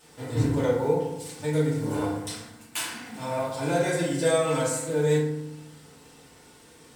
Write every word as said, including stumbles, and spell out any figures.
되실 거라고 생각이 듭니다. 아, 갈라디아서 이 장 말씀에